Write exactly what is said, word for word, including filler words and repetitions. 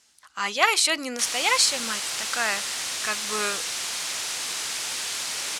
А я еще не настоящая мать, такая, как бы,